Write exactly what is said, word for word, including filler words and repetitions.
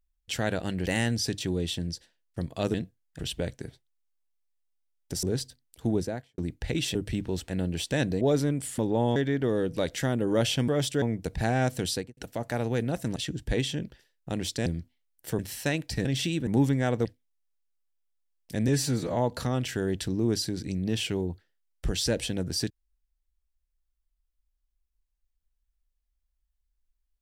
try to understand situations from other perspectives. This list, who was actually patient for people's and understanding, wasn't frustrated or like trying to rush him along the path or say, get the fuck out of the way. Nothing. Like, she was patient, understand him, for thanked him. And she even moving out of the way. And this is all contrary to Lewis's initial perception of the situation.